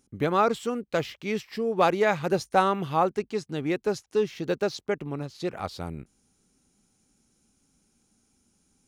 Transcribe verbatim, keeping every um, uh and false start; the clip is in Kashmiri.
بٮ۪مارِ سُنٛد تشخیص چھُ واریٛاہ حدس تام حالتٕ کِس نوعیتس تہٕ شِدَتس پٮ۪ٹھ منحصر آسان۔